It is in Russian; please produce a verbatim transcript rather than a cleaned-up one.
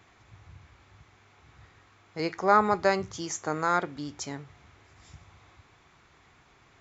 реклама дантиста на орбите